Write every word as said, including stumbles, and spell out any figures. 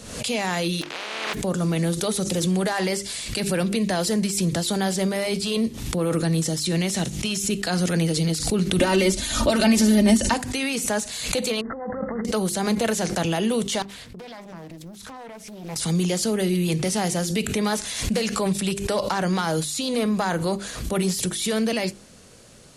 que hay por lo menos dos o tres murales que fueron pintados en distintas zonas de Medellín por organizaciones artísticas, organizaciones culturales, organizaciones activistas que tienen como propósito justamente resaltar la lucha de las madres buscadoras y de las familias sobrevivientes a esas víctimas del conflicto armado. Sin embargo, por instrucción de la